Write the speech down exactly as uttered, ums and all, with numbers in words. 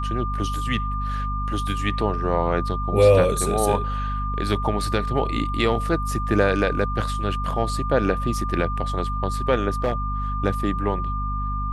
continue, plus dix-huit. Plus dix-huit ans, genre, ils ont commencé Ouais, ouais, c'est, directement. c'est... Ils ont commencé directement. Et, et en fait, c'était la, la, la personnage principale. La fille, c'était la personnage principale, n'est-ce pas? La fille blonde.